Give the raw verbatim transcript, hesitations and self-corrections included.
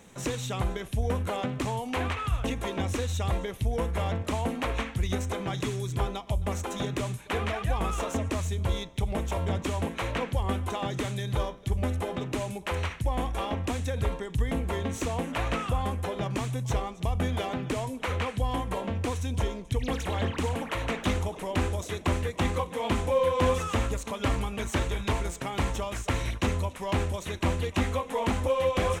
Session before God come. Keep in a session before God come. Place them a use man a up a stadium. Them no want us a crossing beat too much of your drum. No want tie and they love too much bubble gum. Want a point Olympic bring win song. Want color man to chant Babylon down. No want rum busting drink too much white rum. They kick up rum bust it up, they kick up rum bust. Yes color man they say you loveless conscious. Kick up rum bust it up, they kick up rum bust.